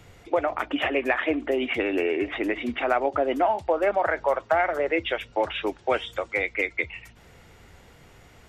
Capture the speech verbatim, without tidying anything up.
Bueno, aquí sale la gente y se, le, se les hincha la boca de no podemos recortar derechos. Por supuesto que... que, que